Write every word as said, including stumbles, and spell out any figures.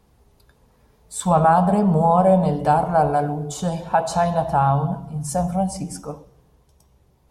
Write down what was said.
Sua madre muore nel darla alla luce a Chinatown in San Francisco.